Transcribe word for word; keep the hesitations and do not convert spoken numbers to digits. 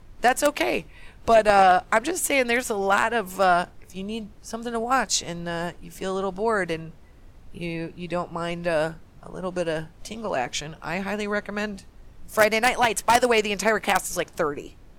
that's okay. But uh, I'm just saying there's a lot of, uh, if you need something to watch and uh, you feel a little bored and you you don't mind uh, a little bit of tingle action, I highly recommend Friday Night Lights. By the way, the entire cast is like thirty.